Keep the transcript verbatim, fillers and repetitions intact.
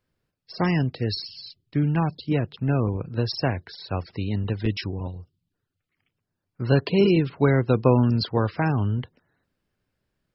Scientists do not yet know the sex of the individual. The cave where the bones were found